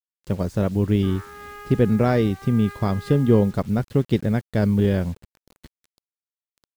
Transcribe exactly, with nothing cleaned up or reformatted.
จังหวัดสระบุรีที่เป็นไร่ที่มีความเชื่อมโยงกับนักธุรกิจและนักการเมือง